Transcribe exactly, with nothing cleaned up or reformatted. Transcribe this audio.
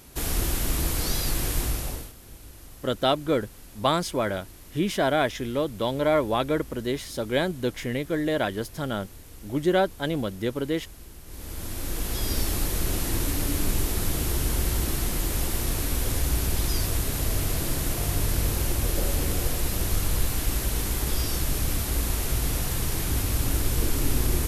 प्रतापगढ, बांसवाडा हीं शारां आशिल्लो दोंगराळ वागड प्रदेश सगळ्यांत दक्षिणेकडले राजस्थानांत, गुजरात आनी मध्य प्रदेश